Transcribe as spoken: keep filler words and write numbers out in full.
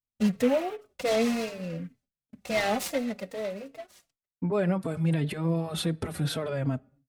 ¿Y tú qué, qué haces? ¿A qué te dedicas? Bueno, pues mira, yo soy profesor de, ma-